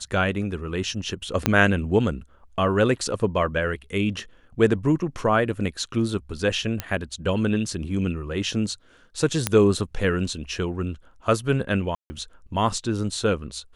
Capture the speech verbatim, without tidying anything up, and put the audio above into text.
guiding the relationships of man and woman are relics of a barbaric age where the brutal pride of an exclusive possession had its dominance in human relations, such as those of parents and children, husband and wives, masters and servants,